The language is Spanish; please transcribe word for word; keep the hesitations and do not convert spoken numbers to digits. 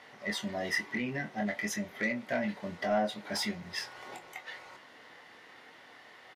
Es una disciplina a la que se enfrenta en contadas ocasiones.